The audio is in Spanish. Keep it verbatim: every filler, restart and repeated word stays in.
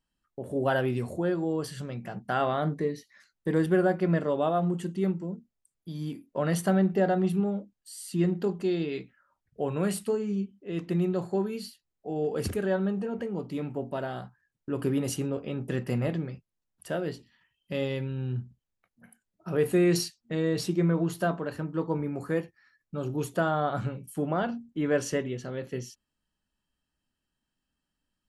o jugar a videojuegos, eso me encantaba antes, pero es verdad que me robaba mucho tiempo y honestamente ahora mismo siento que o no estoy eh, teniendo hobbies o es que realmente no tengo tiempo para lo que viene siendo entretenerme, ¿sabes? Em, a veces eh, sí que me gusta, por ejemplo, con mi mujer, nos gusta fumar y ver series a veces.